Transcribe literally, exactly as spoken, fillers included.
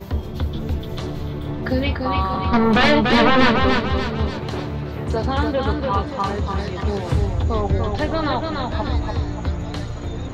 그러니까 담배 진짜 사람들도 다 잘해주시고 그러고 퇴근하고